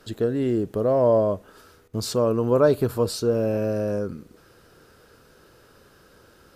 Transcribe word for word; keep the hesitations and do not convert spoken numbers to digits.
logica lì, però non so, non vorrei che fosse